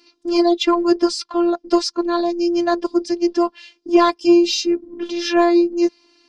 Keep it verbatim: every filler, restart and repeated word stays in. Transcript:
nie na ciągłe doskonalenie, nie na dochodzenie do jakiejś bliżej, nie